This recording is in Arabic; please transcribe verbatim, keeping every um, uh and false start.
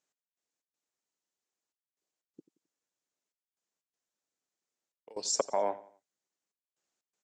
هو الصراحة اه